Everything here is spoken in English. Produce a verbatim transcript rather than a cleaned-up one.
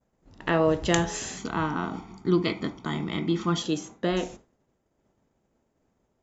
I will just uh look at the time and before she's back